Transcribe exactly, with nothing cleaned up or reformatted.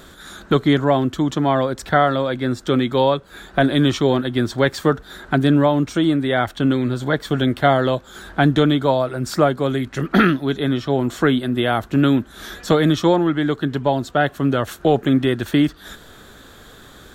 Looking at round two tomorrow, it's Carlow against Donegal and Inishowen against Wexford. And then round three in the afternoon has Wexford and Carlow and Donegal and Sligo Leitrim with Inishowen free in the afternoon. So Inishowen will be looking to bounce back from their opening day defeat.